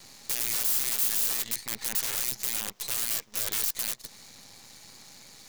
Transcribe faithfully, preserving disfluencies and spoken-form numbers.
anything on the planet that is connected.